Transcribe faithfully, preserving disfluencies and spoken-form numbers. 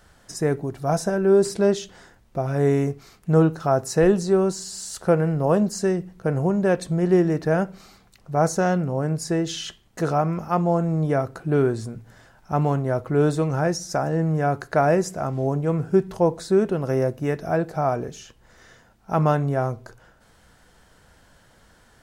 Sehr gut wasserlöslich. Bei null Grad Celsius können, neunzig, können hundert Milliliter Wasser neunzig Gramm Ammoniak lösen. Ammoniaklösung heißt Salmiakgeist Ammoniumhydroxid und reagiert alkalisch. Ammoniak